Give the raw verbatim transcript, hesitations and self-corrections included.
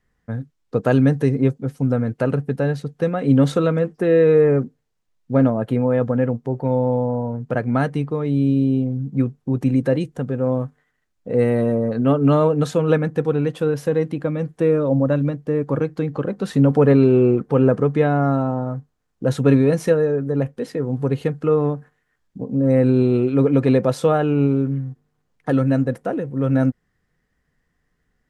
¿eh? Totalmente, y es, es fundamental respetar esos temas y no solamente, bueno, aquí me voy a poner un poco pragmático y, y u- utilitarista, pero eh, no, no, no solamente por el hecho de ser éticamente o moralmente correcto o incorrecto, sino por el, por la propia, la supervivencia de, de la especie. Por ejemplo, el- lo, lo que le pasó al, a los neandertales.